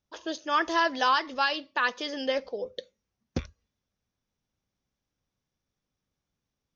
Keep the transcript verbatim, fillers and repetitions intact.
Dogs must not have large white patches in their coat.